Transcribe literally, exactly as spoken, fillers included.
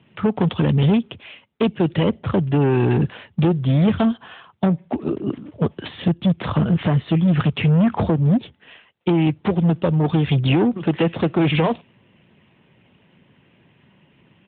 trop contre l'Amérique et peut-être de, de dire en, euh, ce titre, enfin ce livre est une uchronie et pour ne pas mourir idiot, peut-être que Jean